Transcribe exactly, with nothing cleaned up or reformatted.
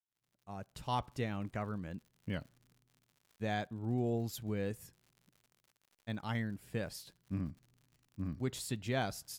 uh, top-down government yeah. that rules with an iron fist, mm-hmm. Mm-hmm. which suggests